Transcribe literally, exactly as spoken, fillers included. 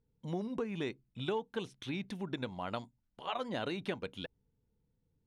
മുംബൈയിലെ local street ഫുഡിന്റെ മണം പറഞ്ഞറിയിക്കാൻ പറ്റില്ല.